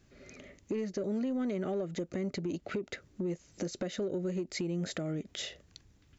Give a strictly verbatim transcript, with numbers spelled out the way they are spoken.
It is the only one in all of Japan to be equipped with the special overhead seating storage.